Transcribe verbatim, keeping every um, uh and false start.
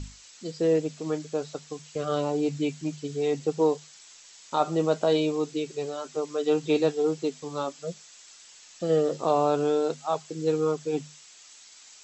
जैसे रिकमेंड कर सकूँ कि हाँ ये देखनी चाहिए, देखो आपने बताई वो देख लेना, तो मैं जरूर ट्रेलर जरूर देखूंगा आपका। अ, और आपके लिए मैं